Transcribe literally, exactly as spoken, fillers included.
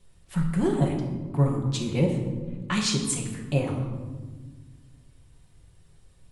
For good, groaned Judith. I should say for ill.